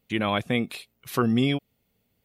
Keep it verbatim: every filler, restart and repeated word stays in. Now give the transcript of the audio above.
You know, I think for me,